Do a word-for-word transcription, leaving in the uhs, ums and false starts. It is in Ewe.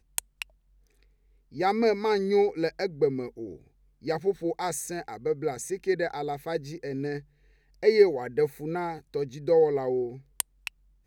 Yame manyo le egbe me o, yaƒoƒo asẽ abe blaasiekɛ ɖe alafa dzi ene, eye wòaɖe fu na tɔdzidɔwɔlawo.